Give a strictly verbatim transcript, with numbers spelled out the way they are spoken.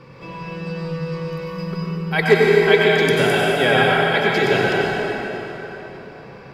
I could, I could do that, yeah, I could do that.